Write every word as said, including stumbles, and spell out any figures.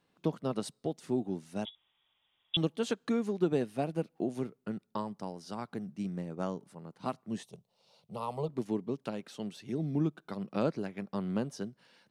toch naar de spotvogel verder. Ondertussen keuvelden wij verder over een aantal zaken die mij wel van het hart moesten. Namelijk bijvoorbeeld dat ik soms heel moeilijk kan uitleggen aan mensen